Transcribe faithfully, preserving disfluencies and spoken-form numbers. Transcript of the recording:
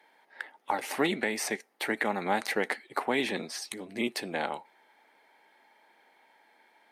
are three basic trigonometric equations you'll need to know.